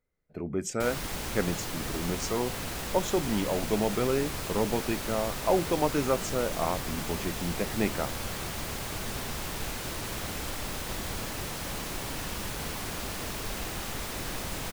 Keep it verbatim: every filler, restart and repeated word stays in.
trubice, chemický průmysl, osobní automobily, robotika, automatizace a výpočetní technika.